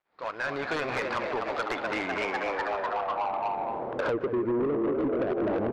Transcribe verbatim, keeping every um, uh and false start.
ก่อนหน้านี้ก็ยังเห็นทำตัวปกติดีใครจะไปรู้แล้วก็คิดแบบนั้น